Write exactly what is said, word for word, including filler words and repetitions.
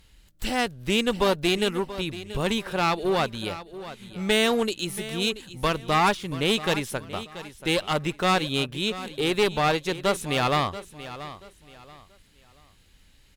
इत्थै दिन-ब-दिन रुट्टी बड़ी खराब होआ दी ऐ। में हून इसगी बर्दाश्त नेईं करी सकदा ते अधिकारियें गी एह्दे बारे च दस्सने आह्‌ला आं।